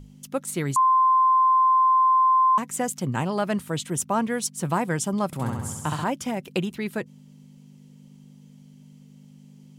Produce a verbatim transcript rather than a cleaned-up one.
book series. Access to nine eleven first responders, survivors, and loved ones. A high-tech eighty-three foot